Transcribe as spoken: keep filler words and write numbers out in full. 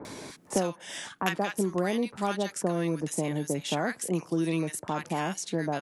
So I've got some brand new projects going with the San Jose Sharks, including this podcast you're about